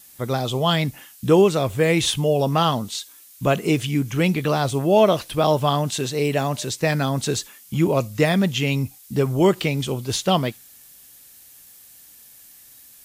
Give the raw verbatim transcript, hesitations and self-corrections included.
a glass of wine, those are very small amounts. But if you drink a glass of water, twelve ounces, eight ounces, ten ounces, you are damaging the workings of the stomach.